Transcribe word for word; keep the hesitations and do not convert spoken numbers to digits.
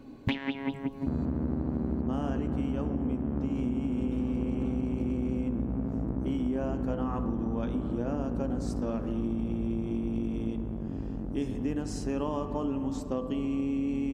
مالك يوم الدين إياك نعبد وإياك نستعين اهدنا الصراط المستقيم